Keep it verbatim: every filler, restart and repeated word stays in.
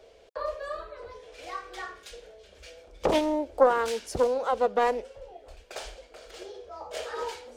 Thingkuang chung a va banh.